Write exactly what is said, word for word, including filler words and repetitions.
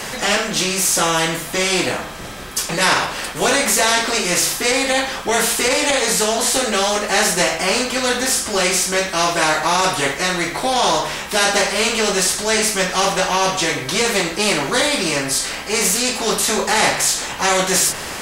mg sine theta. Now, what exactly is theta? Where theta is also known as the angular displacement of our object. And recall that the angular displacement of the object given in radians is equal to x. Our dis